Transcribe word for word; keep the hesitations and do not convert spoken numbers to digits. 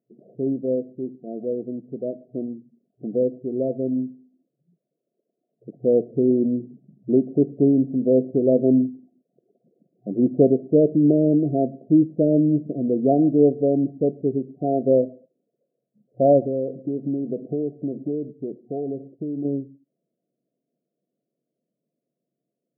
three verses by way of introduction, from verse eleven to thirteen, Luke fifteen from verse eleven. And he said, a certain man had two sons, and the younger of them said to his father, Father, give me the portion of goods that falleth to me.